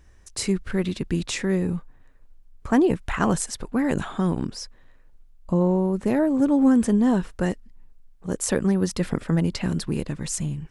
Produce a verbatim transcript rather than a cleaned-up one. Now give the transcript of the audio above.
Too pretty to be true. Plenty of palaces, but where are the homes? Oh, there are little ones enough, but well, it certainly was different from any towns we had ever seen.